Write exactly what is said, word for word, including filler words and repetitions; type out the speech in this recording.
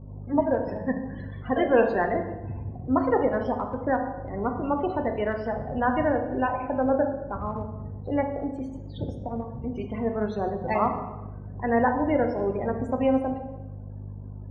ما أدري حدا بيرجع لي، ما حدا بيرجع على فكرة، يعني ما في ما في حدا بيرجع، نادرا تلاقي حدا ما بس تعامل، يقول لك أنت شو استعمال؟ أنت حدا بيرجع لي؟ أنا لا مو بيرجعوا لي، أنا في صبية مثلا